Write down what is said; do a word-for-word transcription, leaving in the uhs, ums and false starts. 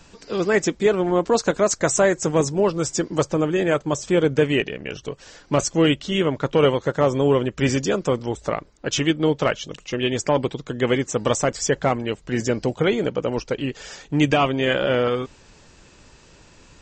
Вы знаете, первый мой вопрос как раз касается возможности восстановления атмосферы доверия между Москвой и Киевом, которая вот как раз на уровне президентов двух стран очевидно утрачена. Причем я не стал бы тут, как говорится, бросать все камни в президента Украины, потому что и недавнее... Э